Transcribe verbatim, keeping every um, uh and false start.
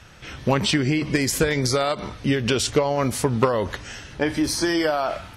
Once you heat these things up, you're just going for broke. If you see uh,